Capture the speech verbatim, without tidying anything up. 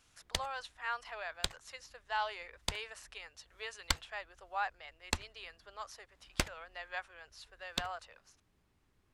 Explorers found, however, that since the value of beaver skins had risen in trade with the white men, these Indians were not so particular in their reverence for their relatives.